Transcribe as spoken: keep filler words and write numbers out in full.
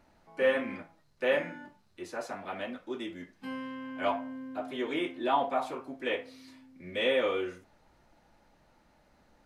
thème, thème, et ça, ça me ramène au début. Alors, a priori, là, on part sur le couplet, mais euh,